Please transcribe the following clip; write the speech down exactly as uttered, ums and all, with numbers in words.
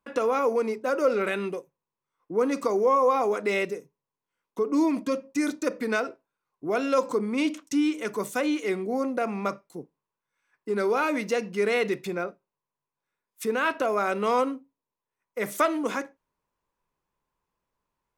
tawa woni ɗaɗol rendo woni ko wowa waɗede ko ɗum tottirta pinal walla ko mitti e ko fayi e ngurdam makko ina wawi jaggirede pinal fina tawa non e fannu hak